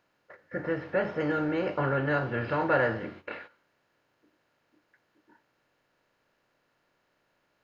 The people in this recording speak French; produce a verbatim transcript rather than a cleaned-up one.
Cette espèce est nommée en l'honneur de Jean Balazuc.